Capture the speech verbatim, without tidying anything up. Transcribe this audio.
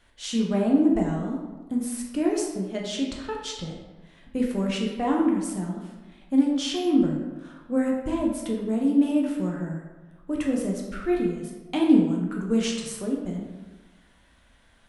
She rang the bell, and scarcely had she touched it before she found herself in a chamber where a bed stood ready-made for her, which was as pretty as anyone could wish to sleep in.